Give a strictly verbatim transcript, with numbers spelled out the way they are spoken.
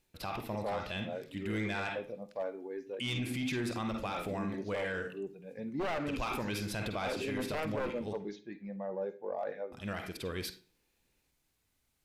top of funnel content. You're doing that identify the ways that in features on the platform where and yeah, I mean, the platform is incentivized to share your stuff more people. Probably speaking in my life where I have interactive stories.